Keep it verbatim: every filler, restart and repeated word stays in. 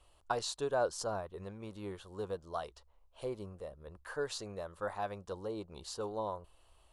I stood outside in the meteor's livid light, hating them and cursing them for having delayed me so long.